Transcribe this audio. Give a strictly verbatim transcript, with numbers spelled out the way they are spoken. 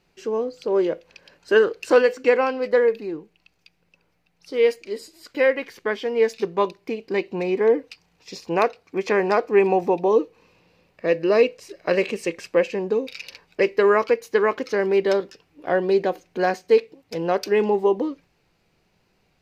So, so yeah. So, so let's get on with the review. So yes, this scared expression, yes, the bug teeth like Mater, which is not, which are not removable. Headlights, I like his expression though. Like the rockets, the rockets are made of are made of plastic and not removable.